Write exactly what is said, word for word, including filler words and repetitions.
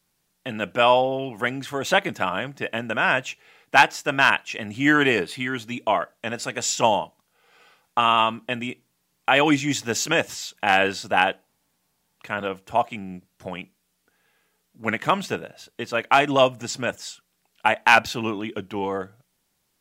and the bell rings for a second time to end the match, that's the match. And here it is. Here's the art. And it's like a song. Um, and the I always use the Smiths as that kind of talking point when it comes to this. It's like, I love the Smiths. I absolutely adore